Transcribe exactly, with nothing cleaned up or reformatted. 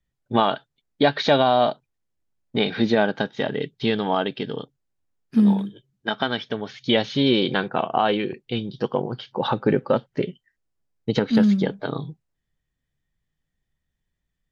まあ、役者がね、藤原竜也でっていうのもあるけど、その、うん。中の人も好きやし、なんか、ああいう演技とかも結構迫力あって、めちゃくちゃ好きやっうん。たな。